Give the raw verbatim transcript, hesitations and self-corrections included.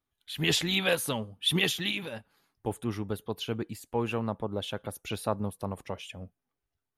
Śmieszliwe są, śmieszliwe! Powtórzył bez potrzeby i spojrzał na Podlasiaka z przesadną stanowczością.